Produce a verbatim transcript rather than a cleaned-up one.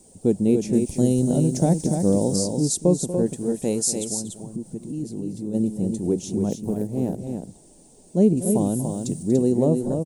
good-natured, plain, unattractive girls who spoke of her to her face as one who could easily do anything to which she might put her hand. Lady Fawn did really love her.